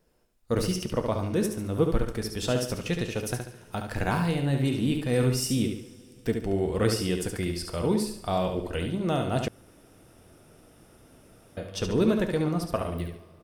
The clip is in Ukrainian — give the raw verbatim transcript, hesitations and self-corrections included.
Російські пропагандисти на випередки спішать строчити, що це «окраїна Великої Русі». Типу, Росія – це Київська Русь, а Україна – наче... Чи були ми такими насправді?